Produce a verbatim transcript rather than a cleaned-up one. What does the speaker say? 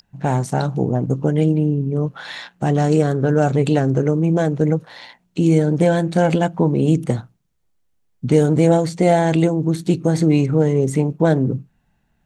casa, jugando con el niño, paladeándolo, arreglándolo, mimándolo. ¿Y de dónde va a entrar la comidita? ¿De dónde va usted a darle un gustico a su hijo de vez en cuando?